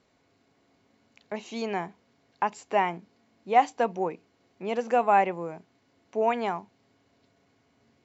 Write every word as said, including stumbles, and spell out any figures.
афина отстань я с тобой не разговариваю понял